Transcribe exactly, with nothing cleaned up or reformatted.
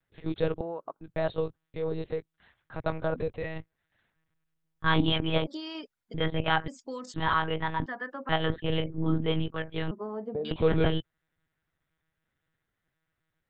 Future को अपने पैसों की वजह से खत्म कर देते हैं। हाँ ये भी है कि जैसे कि आप स्पोर्ट्स में आगे जाना चाहते तो पहले उसके लिए रूल्स देनी पड़ती है उनको। बिल्कुल